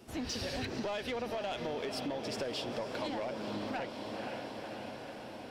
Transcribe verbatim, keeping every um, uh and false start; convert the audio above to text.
Well, if you want to find out more, it's multistation dot com, yeah. right? Right. Okay.